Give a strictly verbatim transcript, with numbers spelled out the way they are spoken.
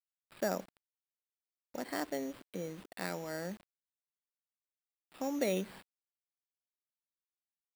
So what happens is our home base